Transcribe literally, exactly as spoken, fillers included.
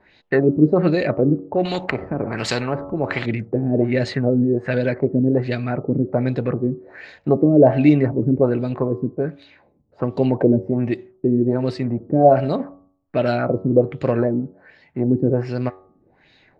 El proceso de aprender cómo quejarme, o sea, no es como que gritar y ya, sino de saber a qué canales llamar correctamente, porque no todas las líneas, por ejemplo, del banco B C P son como que las, indi- eh, digamos, indicadas, ¿no? Para resolver tu problema. Y muchas veces es más